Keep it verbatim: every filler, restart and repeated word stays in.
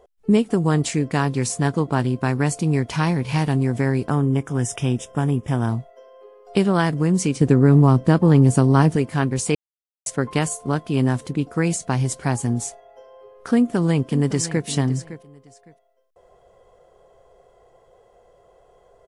Make the one true God your snuggle buddy by resting your tired head on your very own Nicolas Cage bunny pillow. It'll add whimsy to the room while doubling as a lively conversation for guests lucky enough to be graced by his presence. Click the link in the description.